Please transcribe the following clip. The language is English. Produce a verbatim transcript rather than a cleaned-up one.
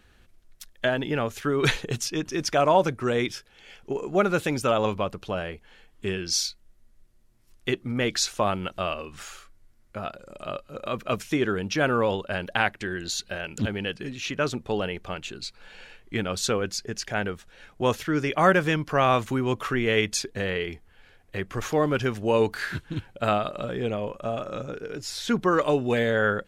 And, you know, through it's it, it's got all the great – one of the things that I love about the play is it makes fun of uh, of, of theater in general and actors. And, I mean, it, it, she doesn't pull any punches, you know. So it's it's kind of, well, through the art of improv, we will create a – a performative woke, uh, you know, uh, super aware